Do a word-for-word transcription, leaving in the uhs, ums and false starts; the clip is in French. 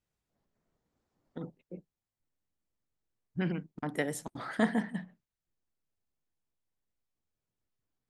Ok. Intéressant.